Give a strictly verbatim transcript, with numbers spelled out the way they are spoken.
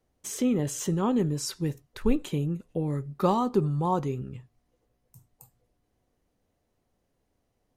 Seen as synonymous with twinking or god-modding.